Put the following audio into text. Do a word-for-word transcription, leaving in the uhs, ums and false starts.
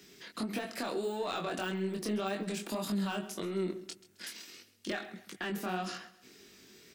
komplett K O, aber dann mit den Leuten gesprochen hat und ja, einfach